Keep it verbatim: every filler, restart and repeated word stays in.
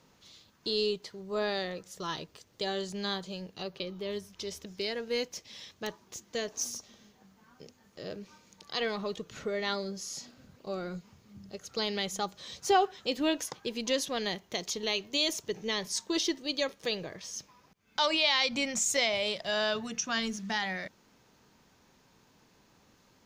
it works, like there's nothing. Okay, there's just a bit of it, but that's um, I don't know how to pronounce or explain myself. So it works if you just want to touch it like this, but not squish it with your fingers. Oh yeah, I didn't say uh, which one is better.